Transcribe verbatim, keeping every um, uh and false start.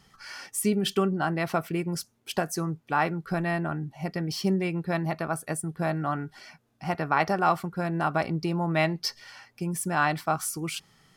sieben Stunden an der Verpflegungsstation bleiben können und hätte mich hinlegen können, hätte was essen können und hätte weiterlaufen können. Aber in dem Moment ging es mir einfach so